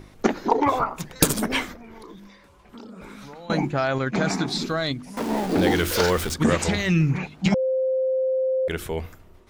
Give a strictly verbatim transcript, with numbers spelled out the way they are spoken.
Rolling, Kyler. Test of strength. Negative four if it's grapple. With ten. You Negative four.